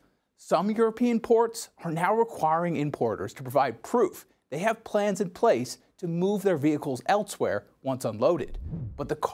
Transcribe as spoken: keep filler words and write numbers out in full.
Some European ports are now requiring importers to provide proof they have plans in place to move their vehicles elsewhere once unloaded. But the